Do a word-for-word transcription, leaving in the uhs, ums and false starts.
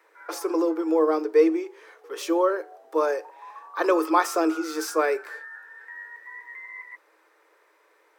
trust him a little bit more around the baby, for sure. But I know with my son, he's just like,